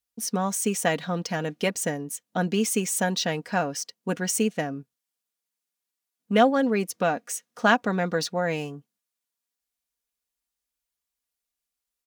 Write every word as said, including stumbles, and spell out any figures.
small seaside hometown of Gibsons, on B C's Sunshine Coast, would receive them. No one reads books, Clapp remembers worrying.